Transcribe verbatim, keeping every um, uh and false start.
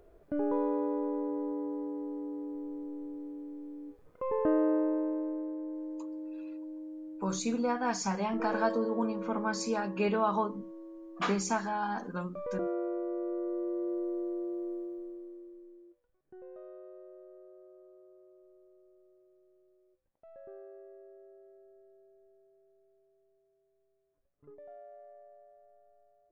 Posiblea da sarean kargatu dugun informazioa geroago desagertzea.